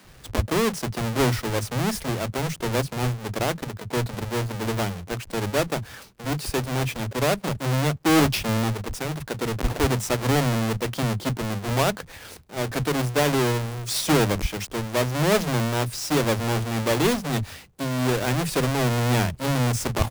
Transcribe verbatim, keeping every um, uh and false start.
успокоиться, тем больше у вас мыслей о том, что у вас может быть рак или какое-то другое заболевание. Так что, ребята, будьте с этим очень аккуратны. У меня очень много пациентов, которые приходят с огромными вот такими кипами бумаг, которые сдали все вообще, что возможно, на все возможные болезни, и они все равно у меня именно с